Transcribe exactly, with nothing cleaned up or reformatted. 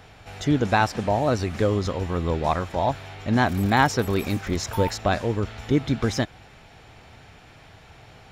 to the basketball as it goes over the waterfall, and that massively increased clicks by over fifty percent.